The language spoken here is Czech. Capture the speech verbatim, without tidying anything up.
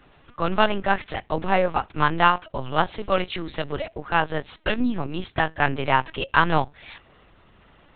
Konvalinka chce obhajovat mandát, o hlasy voličů se bude ucházet z prvního místa kandidátky ANO.